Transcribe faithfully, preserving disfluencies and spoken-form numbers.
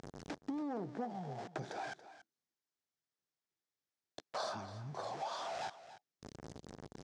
又抱不得，很可怕了。